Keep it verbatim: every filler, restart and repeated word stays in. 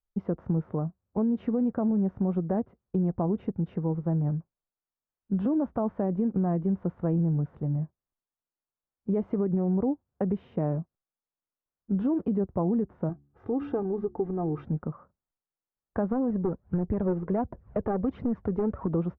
несет смысла. Он ничего никому не сможет дать и не получит ничего взамен. Джун остался один на один со своими мыслями. «Я сегодня умру, обещаю». Джун идет по улице, слушая музыку в наушниках. Казалось бы, на первый взгляд, это обычный студент художественного